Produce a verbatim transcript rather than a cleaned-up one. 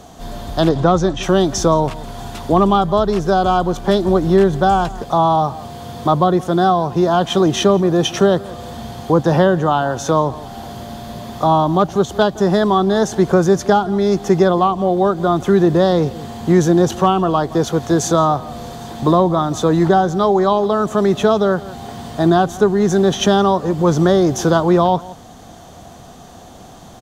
and it doesn't shrink. So one of my buddies that I was painting with years back, uh, my buddy Fennell, he actually showed me this trick with the hair dryer. So uh, much respect to him on this, because it's gotten me to get a lot more work done through the day using this primer like this with this uh, blowgun. So you guys know we all learn from each other, and that's the reason this channel it was made, so that we all